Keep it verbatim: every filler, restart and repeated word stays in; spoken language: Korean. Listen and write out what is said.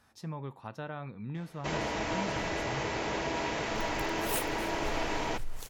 같이 먹을 과자랑 음료수 하나씩